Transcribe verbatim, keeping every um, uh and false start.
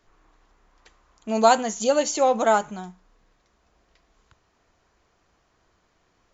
ну ладно сделай все обратно